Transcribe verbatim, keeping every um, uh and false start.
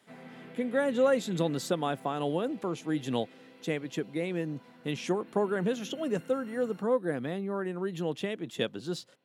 Congratulations on the semifinal win, first regional championship game in, in short program history. It's only the third year of the program, man. You're already in a regional championship. Is this